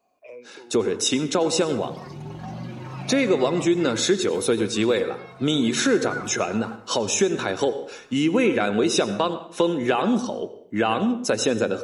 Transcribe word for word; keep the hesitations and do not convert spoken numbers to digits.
就是秦昭襄王。这个王君呢，十九岁就即位了，米氏掌权呢，号宣太后，以魏冉为相邦，封穰侯。穰在现在的